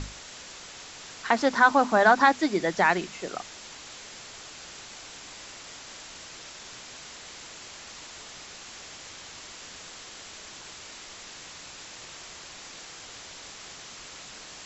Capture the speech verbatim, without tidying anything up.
还是他会回到他自己的家里去了？